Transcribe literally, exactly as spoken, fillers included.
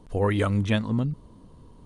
Poor young gentleman.